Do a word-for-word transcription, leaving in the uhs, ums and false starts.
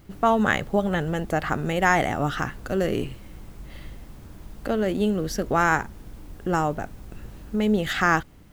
เป้าหมายพวกนั้นมันจะทำไม่ได้แล้วอะค่ะก็เลยก็เลยยิ่งรู้สึกว่าเราแบบไม่มีค่า